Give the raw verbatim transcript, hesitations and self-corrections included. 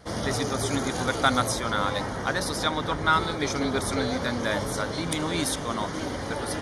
le situazioni di povertà nazionale. Adesso stiamo tornando invece a un'inversione di tendenza, diminuiscono per